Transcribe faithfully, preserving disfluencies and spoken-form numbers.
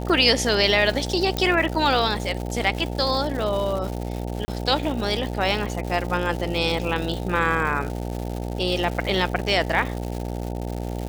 Curioso, güey. La verdad es que ya quiero ver cómo lo van a hacer. ¿Será que todos los, los todos los modelos que vayan a sacar van a tener la misma eh, la, en la parte de atrás?